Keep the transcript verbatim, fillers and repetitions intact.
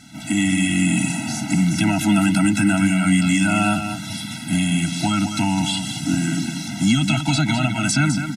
eh, el tema fundamentalmente navegabilidad, eh, puertos eh, y otras cosas que van a aparecer.